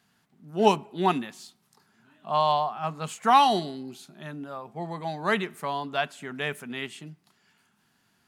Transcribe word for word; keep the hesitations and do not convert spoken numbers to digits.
oneness. Uh, the Strong's, and uh, where we're going to read it from, that's your definition.